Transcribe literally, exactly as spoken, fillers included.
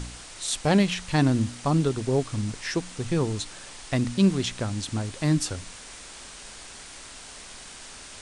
Spanish cannon thundered a welcome that shook the hills, and English guns made answer.